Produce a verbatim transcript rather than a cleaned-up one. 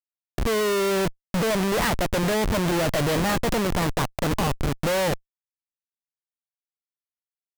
คือเดือนนี้อาจจะเป็นโดคนเดียวแต่เดือนหน้าก็จะมีการตัดคนออกอีกโด